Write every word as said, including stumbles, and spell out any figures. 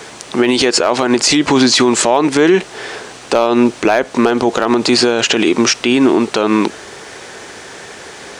Wenn ich jetzt auf eine Zielposition fahren will, dann bleibt mein Programm an dieser Stelle eben stehen und dann